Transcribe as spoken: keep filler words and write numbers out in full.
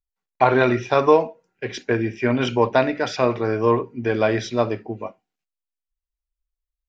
Ha realizado expediciones botánicas alrededor de la isla de Cuba.